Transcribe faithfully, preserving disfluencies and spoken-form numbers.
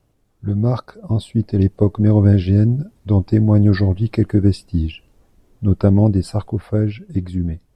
Le marque ensuite l'époque mérovingienne dont témoignent aujourd'hui quelques vestiges, notamment des sarcophages exhumés.